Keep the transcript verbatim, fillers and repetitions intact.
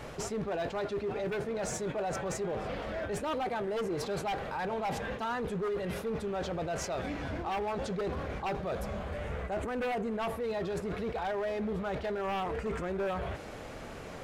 simple. I try to keep everything as simple as possible. It's not like I'm lazy, it's just like I don't have time to go in and think too much about that stuff. I want to get output. That render, I did nothing, I just did click array, move my camera, click render.